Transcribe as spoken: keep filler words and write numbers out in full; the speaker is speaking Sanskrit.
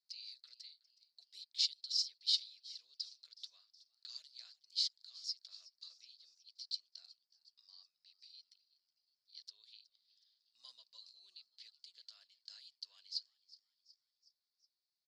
तेः कृते उपेक्षितस्य विषये विरोधं कृत्वा कार्यात् निष्कासितः भवेयम् इति चिन्ता मां बिभेति। यतोहि मम बहूनि व्यक्तिगतानि दायित्वानि सन्ति।